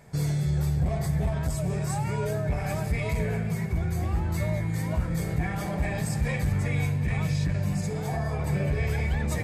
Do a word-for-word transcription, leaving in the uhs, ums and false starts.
What once was ruled by fear now has fifteen nations ordered.